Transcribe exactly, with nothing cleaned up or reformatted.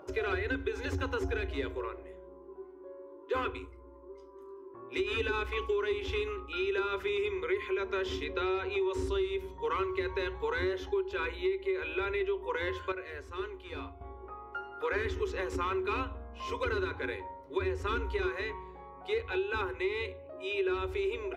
तस्करा है ना, बिजनेस का तस्करा किया कुरान ने जहां भी। लिइलाफी कुरैशिन इलाफिहिम रिहलतश शिताई वस्सैफ, कुरान कहता है कुरैश को चाहिए कि अल्लाह ने जो कुरैश पर एहसान किया, कुरैश उस एहसान का शुक्र अदा करें। वो एहसान क्या है कि अल्लाह ने इलाफिहिम